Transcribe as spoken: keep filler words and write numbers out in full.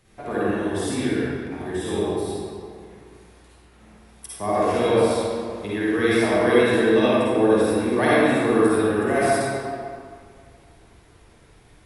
shepherd and overseer of your souls. Father, show us in your grace how great is your love toward us, that you write these words that are addressed